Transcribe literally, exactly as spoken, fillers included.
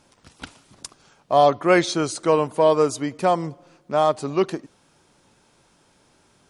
Our gracious God and Father, as we come now to look at